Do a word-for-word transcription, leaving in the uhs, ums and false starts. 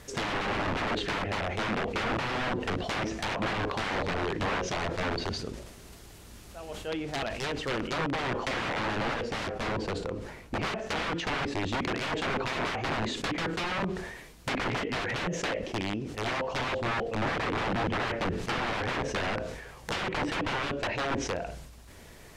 District have to handle inbound and place outbound calls on your E S I phone system. I will show you how to answer an inbound call on an E S I phone system. You have three choices. You can answer the call by hitting speakerphone, you can hit your headset key, and all calls will immediately be directed from your headset, or you can simply lift the handset.